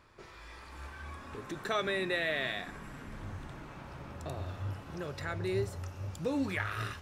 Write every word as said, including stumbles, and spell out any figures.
Don't you come in there. Oh, you know what time it is? Booyah!